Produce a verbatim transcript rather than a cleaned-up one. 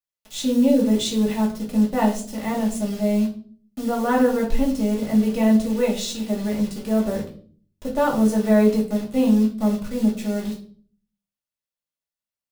She knew that she would have to confess to Anna someday. The latter repented and began to wish she had written to Gilbert, but that was a very different thing from prematured.